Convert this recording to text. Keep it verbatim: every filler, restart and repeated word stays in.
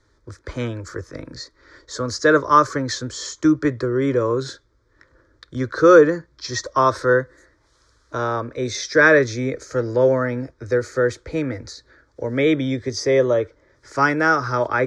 with paying for things. So instead of offering some stupid Doritos, you could just offer um, a strategy for lowering their first payments. Or maybe you could say, like, find out how I